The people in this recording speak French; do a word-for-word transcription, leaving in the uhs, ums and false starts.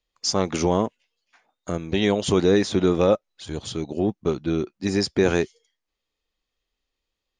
cinq juin, un brillant soleil se leva sur ce groupe de désespérés.